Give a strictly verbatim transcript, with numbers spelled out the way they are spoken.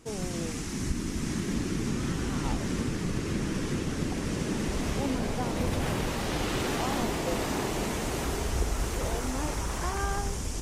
Oh. Wow. Oh my god. Oh, oh my god.